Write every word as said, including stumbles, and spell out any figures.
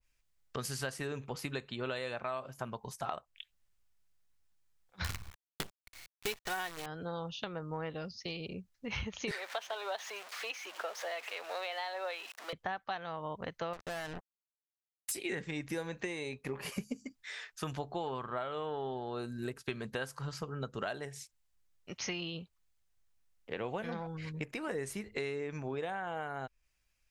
Entonces ha sido imposible que yo lo haya agarrado estando acostado. Qué extraño, no, yo me muero si, si me pasa algo así físico, o sea, que mueven algo y me tapan o me tocan. Sí, definitivamente creo que es un poco raro el experimentar las cosas sobrenaturales. Sí, Pero bueno, no, no. ¿qué te iba a decir? Eh, me voy a ir a